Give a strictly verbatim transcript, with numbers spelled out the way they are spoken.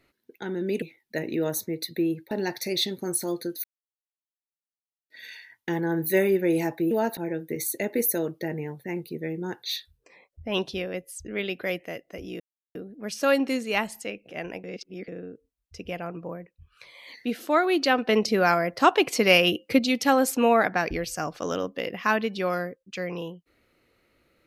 I'm immediately that you asked me to be a lactation consultant. And I'm very, very happy you are part of this episode, Danielle. Thank you very much. Thank you. It's really great that, that you were so enthusiastic and I wish you to, to get on board. Before we jump into our topic today, could you tell us more about yourself a little bit? How did your journey